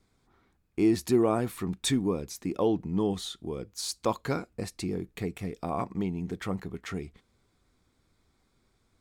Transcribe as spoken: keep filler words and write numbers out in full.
is derived from two words. The Old Norse word stokkr, S T O K K R, meaning the trunk of a tree,